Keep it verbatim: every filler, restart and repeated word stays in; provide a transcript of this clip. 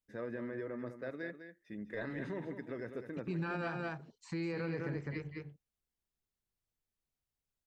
Regresabas ya media hora más tarde, sin cambio, porque te lo gastaste en las Y máquinas. nada, nada, sí, era de gente.